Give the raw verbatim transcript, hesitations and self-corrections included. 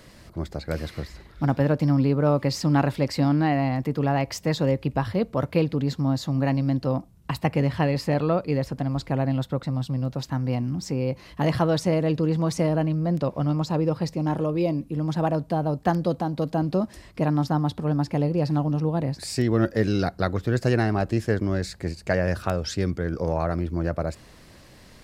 ¿Cómo estás? Gracias por esto. Bueno, Pedro tiene un libro que es una reflexión eh, titulada Exceso de equipaje, ¿por qué el turismo es un gran invento hasta que deja de serlo? Y de esto tenemos que hablar en los próximos minutos también, ¿no? Si ha dejado de ser el turismo ese gran invento o no hemos sabido gestionarlo bien y lo hemos abaratado tanto, tanto, tanto que ahora nos da más problemas que alegrías en algunos lugares. Sí, bueno, el, la, la cuestión está llena de matices, no es que, que haya dejado siempre o ahora mismo ya para...